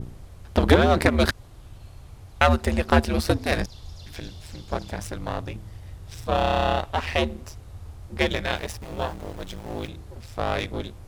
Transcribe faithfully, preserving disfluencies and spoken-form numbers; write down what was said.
طب قبل ما نكمل بعض التعليقات اللي وصلتنا في البودكاست الماضي، فأحد قال لنا اسمه وهم مجهول، فيقول